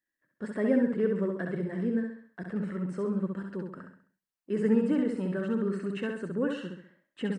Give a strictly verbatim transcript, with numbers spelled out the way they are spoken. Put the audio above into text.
Постоянно требовал адреналина от информационного потока. И за неделю с ней должно было случаться больше, чем